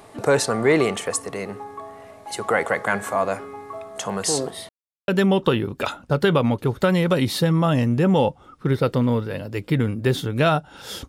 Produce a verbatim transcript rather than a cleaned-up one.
The person I'm really interested in is your great-great-grandfather, Thomas. でもというか、例えばもう極端に言えばせんまんえんでもふるさと納税ができるんですが、